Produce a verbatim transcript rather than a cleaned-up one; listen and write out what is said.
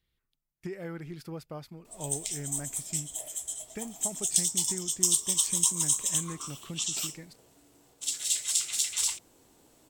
Det er jo det helt store spørgsmål, og øh, man kan sige, den form for tænkning, det er jo, det er jo den tænkning, man kan anlægge, når kunstig intelligens